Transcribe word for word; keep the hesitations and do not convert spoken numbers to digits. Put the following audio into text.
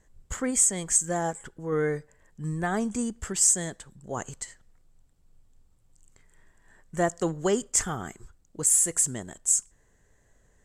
precincts that were ninety percent white, that the wait time was six minutes.